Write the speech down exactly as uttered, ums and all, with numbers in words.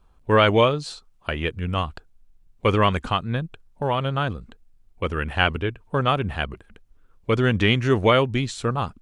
Where I was, I yet knew not, whether on the continent or on an island, whether inhabited or not inhabited, whether in danger of wild beasts or not.